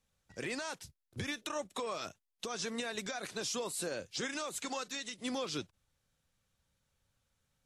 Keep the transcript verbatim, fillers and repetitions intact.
Ренат, бери трубку! Тоже мне олигарх нашелся. Жириновскому ответить не может.